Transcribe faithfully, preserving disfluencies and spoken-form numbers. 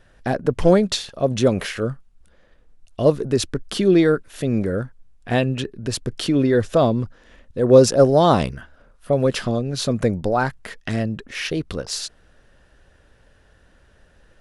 At the point of juncture of this peculiar finger and this peculiar thumb, there was a line from which hung something black and shapeless.